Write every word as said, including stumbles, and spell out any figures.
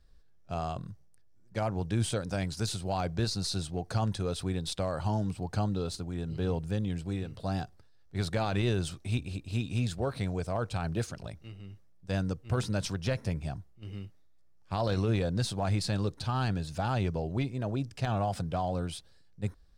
Um, God will do certain things. This is why businesses will come to us. We didn't start. Homes will come to us that we didn't build. Vineyards we didn't plant. Because God is, he he he's working with our time differently mm-hmm. than the person mm-hmm. that's rejecting him. Mm-hmm. Hallelujah. And this is why he's saying, look, time is valuable. We, you know, we count it off in dollars.